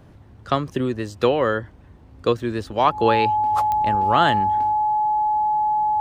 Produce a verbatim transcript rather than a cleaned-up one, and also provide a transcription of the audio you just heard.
come through this door, go through this walkway, and run.